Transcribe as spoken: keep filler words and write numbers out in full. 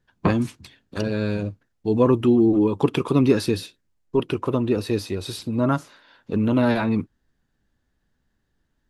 فاهم؟ آه وبرضو كرة القدم دي اساسي. كرة القدم دي اساسي اساسي ان انا ان انا يعني